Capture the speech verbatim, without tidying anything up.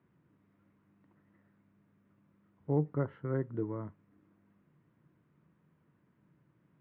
окко шрек два